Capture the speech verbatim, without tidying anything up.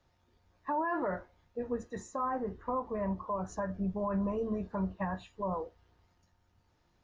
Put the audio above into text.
However, it was decided program costs had to be borne mainly from cash flow.